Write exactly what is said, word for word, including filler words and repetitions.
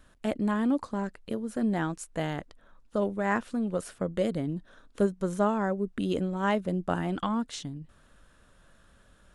At nine o'clock, it was announced that, though raffling was forbidden, the bazaar would be enlivened by an auction.